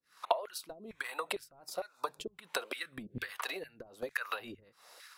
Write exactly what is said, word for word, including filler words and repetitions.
और इस्लामी बहनों के साथ साथ बच्चों की तरबियत भी बेहतरीन अंदाज में कर रही है।